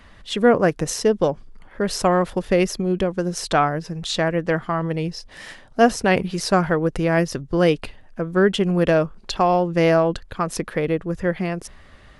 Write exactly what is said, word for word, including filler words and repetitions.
She wrote like the Sibyl. Her sorrowful face moved over the stars and shattered their harmonies. Last night he saw her with the eyes of Blake, a virgin widow, tall, veiled, consecrated, with her hands